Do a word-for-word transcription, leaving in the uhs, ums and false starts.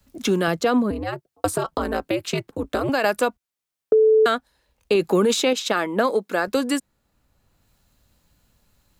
जूनाच्या म्हयन्यांत असो अनपेक्षीत उटंगराचो एकुणशे श्याण्णव उपरांतूच दिस